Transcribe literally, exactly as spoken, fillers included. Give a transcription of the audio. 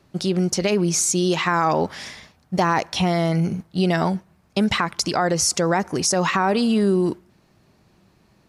Even today, we see how that can, you know, impact the artist directly. So how do you